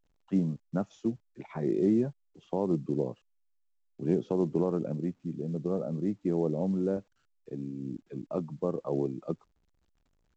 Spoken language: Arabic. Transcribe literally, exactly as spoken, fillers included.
قيمة نفسه الحقيقية قصاد الدولار. وليه قصاد الدولار الأمريكي؟ لأن الدولار الأمريكي هو العملة الأكبر أو الأكبر